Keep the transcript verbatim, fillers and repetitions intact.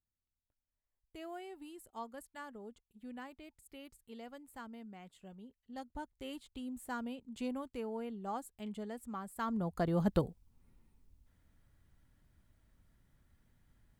તેઓએ વીસ ઓગસ્ટના રોજ યુનાઇટેડ સ્ટેટ્સ ઇલેવન સામે મેચ રમી, લગભગ તે જ ટીમ સામે જેનો તેઓએ લોસ એન્જલસમાં સામનો કર્યો હતો.